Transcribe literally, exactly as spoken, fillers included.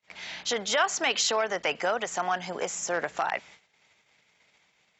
should just make sure that they go to someone who is certified.